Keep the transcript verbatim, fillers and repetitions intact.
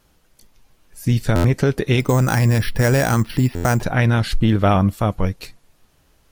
Sie vermittelt Egon eine Stelle am Fließband einer Spielwarenfabrik.